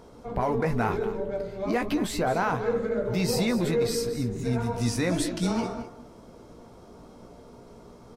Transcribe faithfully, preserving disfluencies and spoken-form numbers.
Paulo Bernardo. E aqui no Ceará, dizíamos e, diz, e, e dizemos que